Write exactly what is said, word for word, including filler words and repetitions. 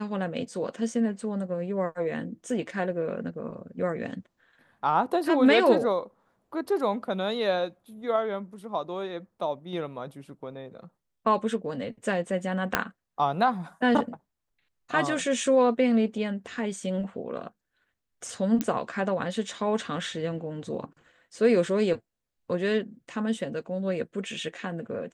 他后来没做，他现在做那个幼儿园，自己开了个那个幼儿园。啊，但是他我觉得这没有，种，个这种可能也幼儿园不是好多也倒闭了吗？就是国内的哦，不是国内，在在加拿大，啊，那但是他就啊是说便利店太辛苦了，从早开到晚是超长时间工作，所以有时候也，我觉得他们选择工作也不只是看那个